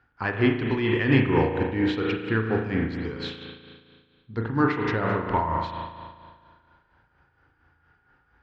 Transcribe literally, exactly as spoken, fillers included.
I'd hate to believe any girl could do such a fearful thing as this. The commercial traveler paused.